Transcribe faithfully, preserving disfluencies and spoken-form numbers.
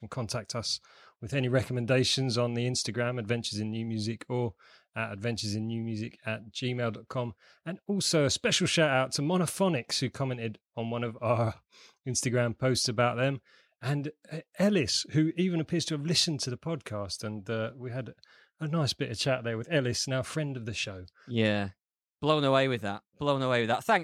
and contact us with any recommendations on the Instagram, Adventures in New Music, or at adventures in new music at gmail dot com. And also a special shout out to Monophonics, who commented on one of our Instagram posts about them, and Ellis, who even appears to have listened to the podcast. And uh, we had a nice bit of chat there with Ellis, now friend of the show. Yeah, blown away with that. Blown away with that. Thanks.